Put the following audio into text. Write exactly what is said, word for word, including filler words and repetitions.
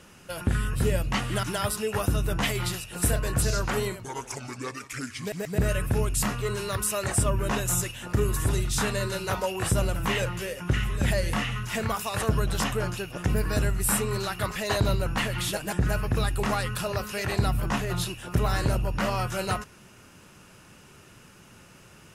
Uh, yeah, now, now it's new with other pages. Step into the ring. Me metaphoric speaking, and I'm sounding so realistic. Bruce Lee chinning, and I'm always on a flip it. Hey, and my thoughts are descriptive. Vivid every scene like I'm painting on a picture. Ne never black and white, color fading off a pitch and flying up above, and I.